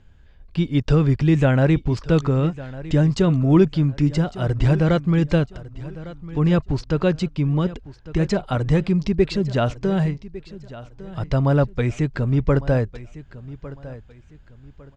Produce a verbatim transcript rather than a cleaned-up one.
की इथं विकली जाणारी पुस्तकं त्यांच्या मूळ किमतीच्या अर्ध्या दरात मिळतात, पण या पुस्तकाची किंमत त्याच्या अर्ध्या किमतीपेक्षा जास्त आहे. आता मला पैसे कमी पडतायत.